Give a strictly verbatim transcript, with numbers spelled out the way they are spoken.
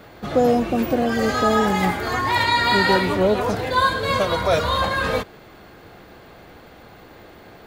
Puede encontrar de todo, ¿no? Y de ropa. Solo puede.